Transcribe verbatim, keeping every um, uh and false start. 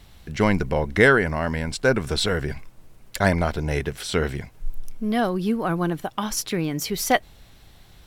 joined the Bulgarian army instead of the Servian. I am not a native Servian. No, you are one of the Austrians who set...